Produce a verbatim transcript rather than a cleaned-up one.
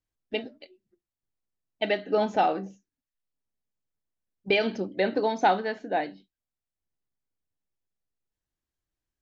É Bento Gonçalves. Bento. Bento Gonçalves é a cidade.